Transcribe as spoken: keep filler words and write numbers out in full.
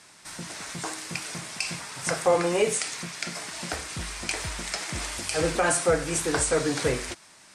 After four minutes, I will transfer this to the serving plate.